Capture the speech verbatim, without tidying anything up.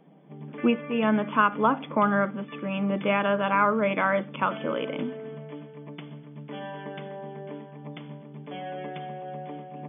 We see on the top left corner of the screen the data that our radar is calculating.